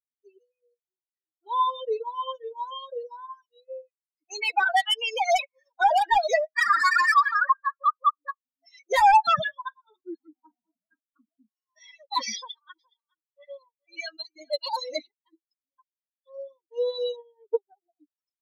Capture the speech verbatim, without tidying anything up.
Lordy, Lordy, Lordy, Lordy. Ini banget ini nih. Ada lagi. Ya. Iya masih ada.